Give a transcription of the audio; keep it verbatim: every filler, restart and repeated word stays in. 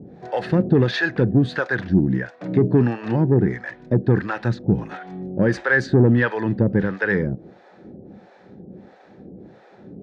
Ho fatto la scelta giusta per Giulia, che con un nuovo rene è tornata a scuola. Ho espresso la mia volontà per Andrea